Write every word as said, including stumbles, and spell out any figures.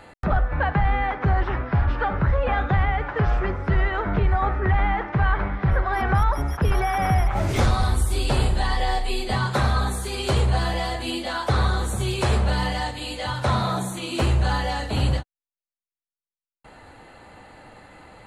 Sois pas bête, je, je t'en prie arrête, je suis sûre qu'il ne reflète pas vraiment ce qu'il est. Ainsi va la vida, ainsi va la vida, ainsi va la vida, ainsi va la vida.